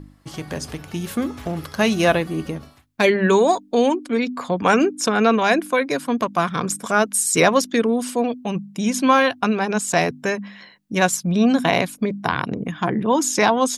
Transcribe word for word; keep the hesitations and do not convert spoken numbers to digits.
Perspektiven und Karrierewege. Hallo und willkommen zu einer neuen Folge von Papa Hamsterrad, Servus Berufung und diesmal an meiner Seite Jasmin Reif mit Dani. Hallo, servus